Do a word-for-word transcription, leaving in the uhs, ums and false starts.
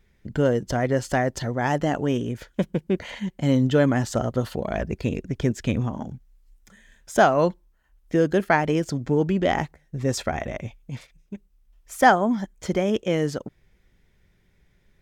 good. So I just decided to ride that wave and enjoy myself before the, came, the kids came home. So Feel Good Fridays will be back this Friday. So today is